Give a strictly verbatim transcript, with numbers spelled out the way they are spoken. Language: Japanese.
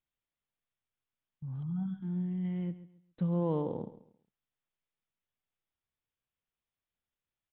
あーえーっと、